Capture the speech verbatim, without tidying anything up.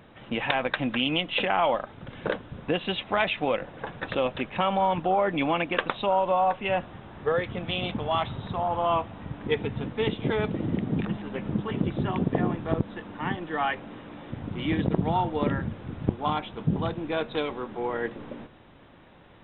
you have a convenient shower. This is fresh water, so if you come on board and you want to get the salt off you, very convenient to wash the salt off. If it's a fish trip, this is a completely self-bailing boat sitting high and dry. You use the raw water to wash the blood and guts overboard.